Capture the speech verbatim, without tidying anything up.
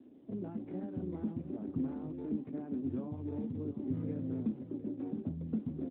Like cat and mouse, like mouse and cat and dog all put together.